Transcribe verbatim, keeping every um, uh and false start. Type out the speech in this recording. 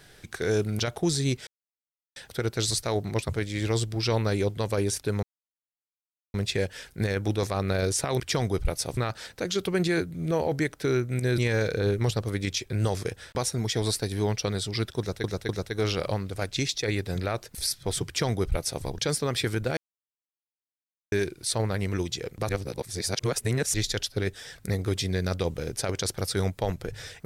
jacuzzi, które też zostało, można powiedzieć, rozburzone i od nowa jest w tym momencie budowane, sauny, ciągły pracowna, także to będzie no, obiekt, nie, można powiedzieć, nowy. Basen musiał zostać wyłączony z użytku, dlatego, dlatego, dlatego że on dwadzieścia jeden lat w sposób ciągły pracował. Często nam się wydaje, są na nim ludzie. dwadzieścia cztery godziny na dobę, cały czas pracują pompy.